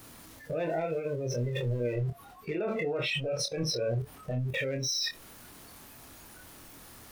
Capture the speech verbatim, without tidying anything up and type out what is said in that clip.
When Alvaro was a little boy, he loved to watch Bud Spencer and Terence